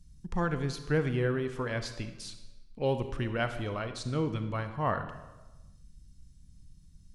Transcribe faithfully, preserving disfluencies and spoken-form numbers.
part of his breviary for aesthetes. All the pre-Raphaelites know them by heart.